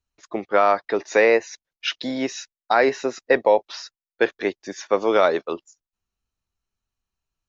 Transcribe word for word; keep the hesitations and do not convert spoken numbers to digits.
cumprar calzers, skis, aissas e bobs per prezis favoreivels.